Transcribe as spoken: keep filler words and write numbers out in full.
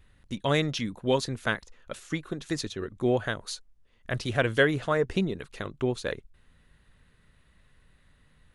The Iron Duke was in fact a frequent visitor at Gore House, and he had a very high opinion of Count d'Orsay.